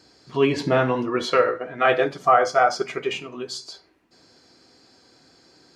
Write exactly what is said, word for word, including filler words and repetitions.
policeman on the reserve and identifies as a traditionalist.